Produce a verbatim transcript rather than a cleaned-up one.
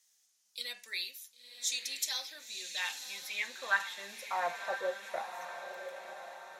In a brief, she detailed her view that museum collections are a public trust.